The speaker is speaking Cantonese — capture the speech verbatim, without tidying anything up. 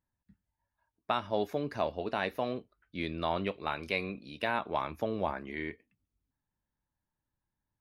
八號風球好大風，元朗玉蘭徑依家橫風橫雨